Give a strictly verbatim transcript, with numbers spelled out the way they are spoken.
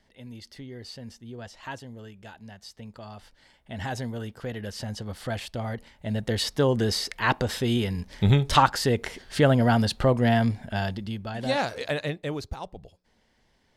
in these two years since, the U S hasn't really gotten that stink off and hasn't really created a sense of a fresh start, and that there's still this apathy and mm-hmm. toxic feeling around this program. Uh, did you buy that? Yeah, and, and it was palpable.